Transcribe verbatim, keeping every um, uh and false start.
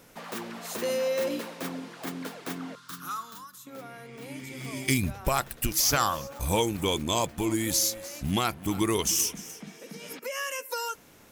Impacto Sound, Rondonópolis, Mato Grosso.